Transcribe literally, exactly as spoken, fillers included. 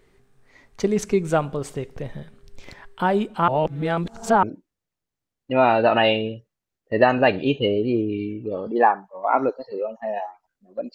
चलिए इसके एग्जांपल्स देखते हैं. I am nhưng mà dạo này thời gian rảnh ít thế thì kiểu đi làm có áp lực cái thứ không hay là vẫn